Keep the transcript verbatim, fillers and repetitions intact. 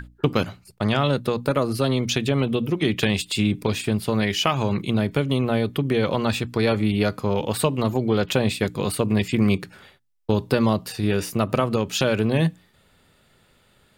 Super, wspaniale. To teraz zanim przejdziemy do drugiej części poświęconej szachom i najpewniej na YouTubie ona się pojawi jako osobna w ogóle część, jako osobny filmik, bo temat jest naprawdę obszerny.